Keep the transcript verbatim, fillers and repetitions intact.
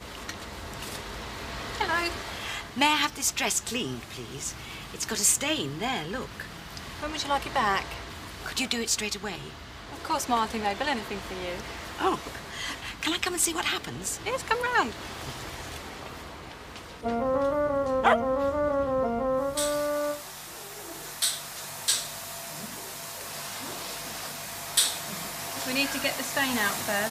Hello. May I have this dress cleaned, please? It's got a stain there, look. When would you like it back? Could you do it straight away? Of course, Ma, I think they'd bill anything for you. Oh, can I come and see what happens? Yes, come round. We need to get the stain out first.